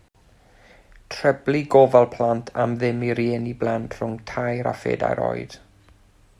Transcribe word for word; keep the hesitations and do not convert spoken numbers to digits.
Treblu gofal plant am ddim i rieni blant rhwng tair a phedair oed.